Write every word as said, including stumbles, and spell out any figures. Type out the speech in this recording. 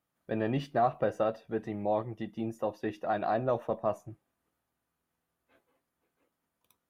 Wenn er nicht nachbessert, wird ihm morgen die Dienstaufsicht einen Einlauf verpassen.